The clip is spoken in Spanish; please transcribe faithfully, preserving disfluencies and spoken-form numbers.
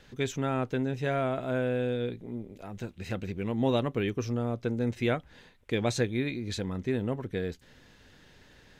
Que es una tendencia, eh, antes decía al principio, no moda, ¿no? Pero yo creo que es una tendencia que va a seguir y que se mantiene, ¿no? Porque